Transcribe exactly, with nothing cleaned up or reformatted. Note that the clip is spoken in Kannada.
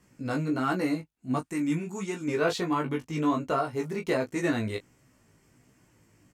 ನಂಗ್ ನಾನೇ ಮತ್ತೆ ನಿಮ್ಗೂ ಎಲ್ಲ್ ನಿರಾಶೆ ಮಾಡ್ಬಿಡ್ತೀನೋ ಅಂತ ಹೆದ್ರಿಕೆ ಆಗ್ತಿದೆ ನಂಗೆ.